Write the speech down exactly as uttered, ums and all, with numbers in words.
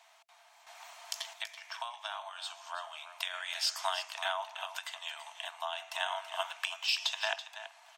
After twelve hours of rowing, Darius climbed out of the canoe and lied down on the beach to net.